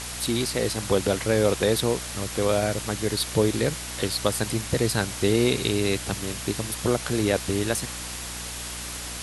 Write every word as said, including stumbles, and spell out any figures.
sí, se desenvuelve alrededor de eso. No te voy a dar mayor spoiler. Es bastante interesante, eh, también digamos por la calidad de las